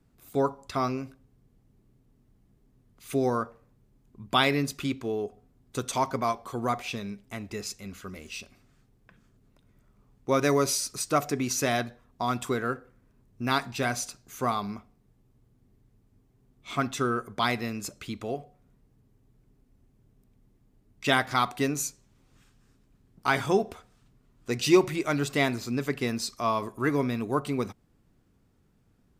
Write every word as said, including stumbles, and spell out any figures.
forked tongue for Biden's people to talk about corruption and disinformation. Well, there was stuff to be said on Twitter, not just from Hunter Biden's people. Jack Hopkins, I hope the G O P understands the significance of Riggleman working with